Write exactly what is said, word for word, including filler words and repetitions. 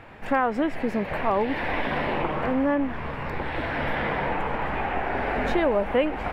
trousers because I'm cold, and then chill, I think.